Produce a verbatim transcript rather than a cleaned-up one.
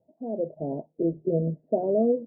habitat is in shallow